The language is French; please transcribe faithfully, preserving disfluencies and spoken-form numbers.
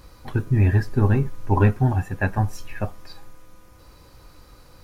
Entretenu et restauré pour répondre à cette attente si forte.